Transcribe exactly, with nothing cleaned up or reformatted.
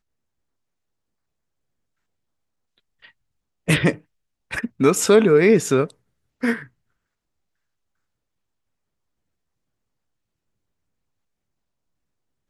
No solo eso.